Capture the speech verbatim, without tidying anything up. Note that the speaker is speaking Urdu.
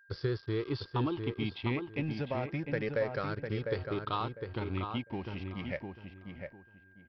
اس عمل کے پیچھے انضباطی طریقہ کار کی تحقیقات کرنے کی کوشش کی ہے